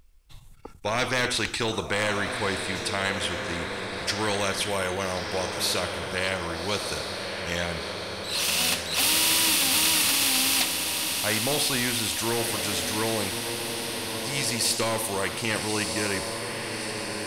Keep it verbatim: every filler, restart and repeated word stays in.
Well, I've actually killed the battery quite a few times with the drill. That's why I went out and bought the second battery with it. And I mostly use this drill for just drilling easy stuff where I can't really get a